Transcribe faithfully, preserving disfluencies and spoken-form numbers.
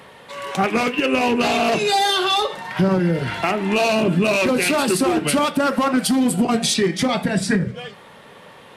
I love you, Lola. Hell yeah. I love, love. Yo, try, son, drop that Run the Jewels one shit. Drop that shit.